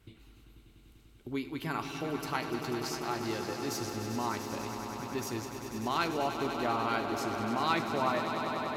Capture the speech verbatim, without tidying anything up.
we, we kind of hold tightly to this idea that this is my faith. This is my walk with God. This is my quiet